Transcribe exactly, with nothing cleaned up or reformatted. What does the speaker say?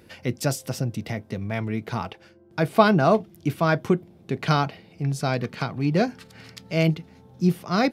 It just doesn't detect the memory card. I found out if I put the card inside the card reader, and if I